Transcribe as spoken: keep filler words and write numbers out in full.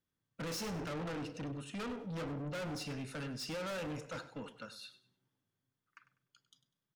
presenta una distribución y abundancia diferenciada en estas costas.